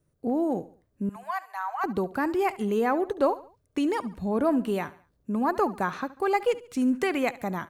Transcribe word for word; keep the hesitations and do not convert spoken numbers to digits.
ᱳ, ᱱᱚᱣᱟ ᱱᱟᱣᱟ ᱫᱳᱠᱟᱱ ᱨᱮᱭᱟᱜ ᱞᱮᱼᱟᱣᱩᱴ ᱫᱚ ᱛᱤᱱᱟᱹᱜ ᱵᱷᱚᱨᱚᱢ ᱜᱮᱭᱟ ᱾ ᱱᱚᱣᱟ ᱫᱚ ᱜᱟᱦᱟᱠ ᱠᱚ ᱞᱟᱹᱜᱤᱫ ᱪᱤᱱᱛᱟᱹ ᱨᱮᱭᱟᱜ ᱠᱟᱱᱟ ᱾